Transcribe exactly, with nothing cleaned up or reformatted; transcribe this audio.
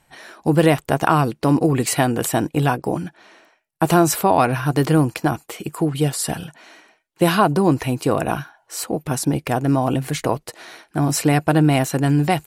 och berättat allt om olyckshändelsen i ladugården. Att hans far hade drunknat i kogödsel. Det hade hon tänkt göra. Så pass mycket hade Malin förstått när hon släpade med sig den